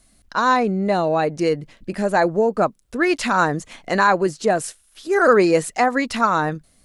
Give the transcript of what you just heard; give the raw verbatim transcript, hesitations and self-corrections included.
I know I did, because I woke up three times and I was just furious every time.